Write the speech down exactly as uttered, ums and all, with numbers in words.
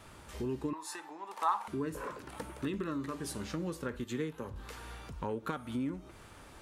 Colocou no segundo, tá? O extra... Lembrando, tá, pessoal? Deixa eu mostrar aqui direito, ó. Ó, o cabinho